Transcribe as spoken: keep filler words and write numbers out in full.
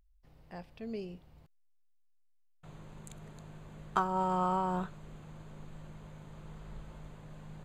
After me. Ah.